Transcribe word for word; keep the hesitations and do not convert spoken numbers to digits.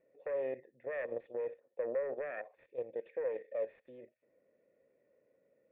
played drums with the Low Rocks in Detroit as Steve